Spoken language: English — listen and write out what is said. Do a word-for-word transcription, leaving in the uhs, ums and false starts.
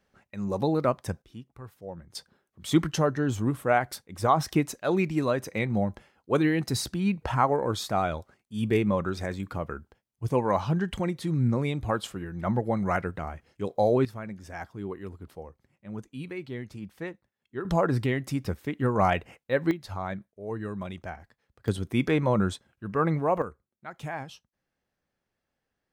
and level it up to peak performance. From superchargers, roof racks, exhaust kits, L E D lights, and more, whether you're into speed, power, or style, eBay Motors has you covered. With over one hundred twenty-two million parts for your number one ride or die, you'll always find exactly what you're looking for. And with eBay Guaranteed Fit, your part is guaranteed to fit your ride every time or your money back. Because with eBay Motors, you're burning rubber, not cash.